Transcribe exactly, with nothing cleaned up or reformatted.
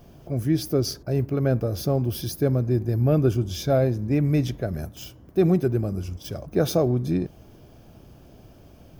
com vistas à implementação do sistema de demandas judiciais de medicamentos. Tem muita demanda judicial, que a saúde